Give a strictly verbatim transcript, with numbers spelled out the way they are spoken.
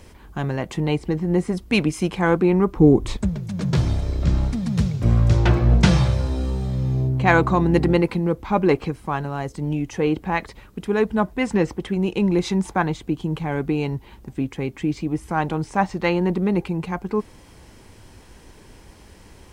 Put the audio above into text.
I'm Electra Naismith and this is B B C Caribbean Report. CARICOM and the Dominican Republic have finalised a new trade pact which will open up business between the English and Spanish-speaking Caribbean. The free trade treaty was signed on Saturday in the Dominican capital.